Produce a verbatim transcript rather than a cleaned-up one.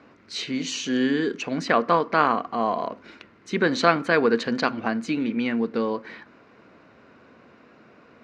其实从小到大，呃，基本上在我的成长环境里面，我的